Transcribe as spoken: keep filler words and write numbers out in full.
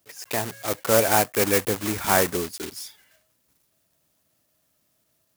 This can occur at relatively high doses.